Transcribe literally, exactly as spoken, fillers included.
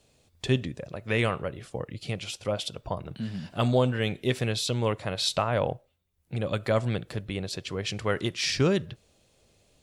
to do that. Like they aren't ready for it. You can't just thrust it upon them. Mm-hmm. I'm wondering if in a similar kind of style, you know, a government could be in a situation to where it should